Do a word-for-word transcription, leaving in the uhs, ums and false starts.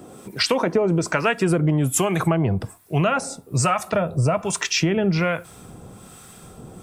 Что хотелось бы сказать из организационных моментов. У нас завтра запуск челленджа